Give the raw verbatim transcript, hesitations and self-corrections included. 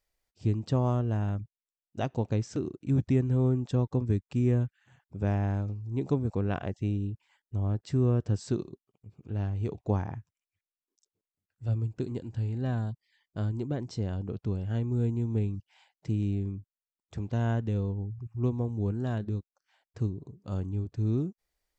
khiến cho là đã có cái sự ưu tiên hơn cho công việc kia, và những công việc còn lại thì nó chưa thật sự là hiệu quả. Và mình tự nhận thấy là ờ, những bạn trẻ ở độ tuổi hai mươi như mình thì chúng ta đều luôn mong muốn là được thử ở nhiều thứ,